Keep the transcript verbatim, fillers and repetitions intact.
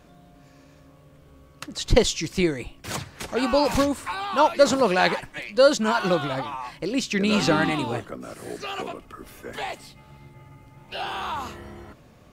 Let's test your theory. Are you bulletproof? No, doesn't look like it. Does not look like it. At least your knees aren't anyway. On that whole bulletproof thing.